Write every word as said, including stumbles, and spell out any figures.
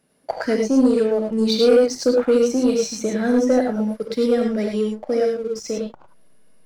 ku kabyiniro Niger So Crazy yashyize hanze amafoto ye yambaye uko yavutse.